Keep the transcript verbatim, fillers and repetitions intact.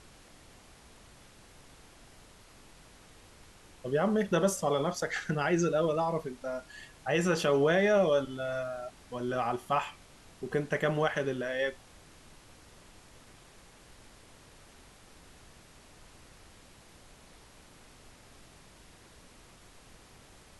طب يا عم اهدى بس على نفسك. انا عايز الاول اعرف انت عايزها شوايه ولا ولا على الفحم؟ وكنت كام واحد اللي هياكل؟